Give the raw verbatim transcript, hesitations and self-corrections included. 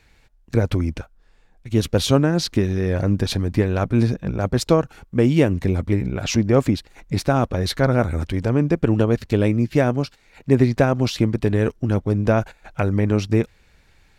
gratuita. Aquellas personas que antes se metían en la, Apple, en la App Store veían que la, la suite de Office estaba para descargar gratuitamente, pero una vez que la iniciábamos necesitábamos siempre tener una cuenta al menos de